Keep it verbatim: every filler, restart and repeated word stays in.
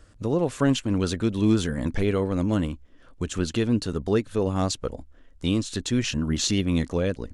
The little Frenchman was a good loser and paid over the money, which was given to the Blakeville Hospital, the institution receiving it gladly.